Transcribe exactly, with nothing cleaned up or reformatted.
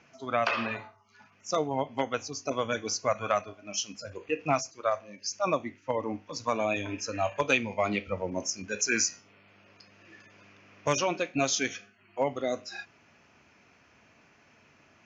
radnych, co wobec ustawowego składu rady wynoszącego piętnastu radnych stanowi kworum pozwalające na podejmowanie prawomocnych decyzji. Porządek naszych obrad